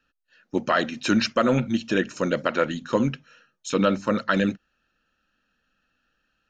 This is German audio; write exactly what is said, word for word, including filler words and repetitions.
Wobei die Zündspannung nicht direkt von der Batterie kommt, sondern von einem